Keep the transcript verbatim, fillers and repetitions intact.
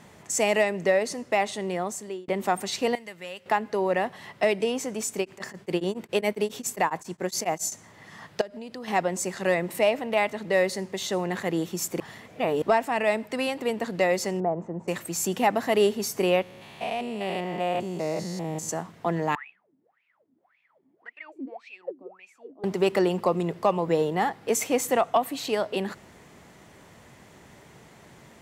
zijn ruim duizend personeelsleden van verschillende wijkkantoren uit deze districten getraind in het registratieproces. Tot nu toe hebben zich ruim vijfendertigduizend personen geregistreerd, waarvan ruim tweeëntwintigduizend mensen zich fysiek hebben geregistreerd en online. De presidentiële commissie Ontwikkeling Kommerwijnen is gisteren officieel ingegaan.